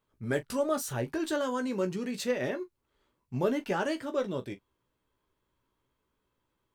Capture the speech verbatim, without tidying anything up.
મેટ્રોમાં cycle ચલાવવાની મંજૂરી છે એમ? મને ક્યારેય ખબર નહોતી.